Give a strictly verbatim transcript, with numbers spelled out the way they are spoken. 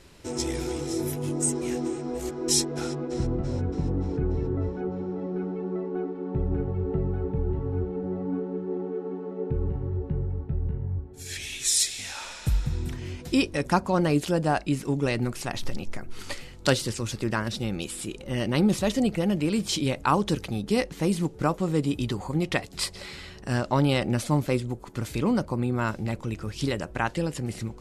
I kako ona izgleda iz ugla jednog sveštenika. To ćete slušati u današnjoj emisiji. Naime, sveštenik Nenad Ilić je autor knjige Facebook propovedi i duhovni čet. On je na svom Facebook profilu, na kom ima nekoliko hiljada pratilaca, mislim oko